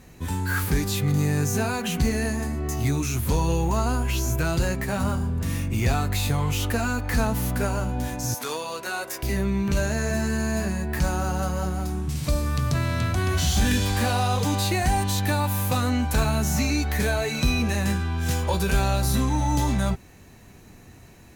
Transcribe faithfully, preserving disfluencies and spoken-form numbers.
Chwyć mnie za grzbiet, już wołasz z daleka, jak książka Kafka z dodatkiem mleka. Szybka ucieczka w fantazji krainę, od razu na